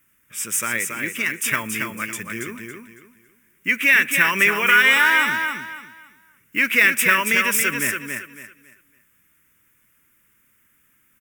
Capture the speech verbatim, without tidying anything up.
Society, Society. You can't, you tell, can't me tell me what to what do. To do. You can't, you can't tell me what I am. am. You can't, you can't tell, tell me to submit. To submit.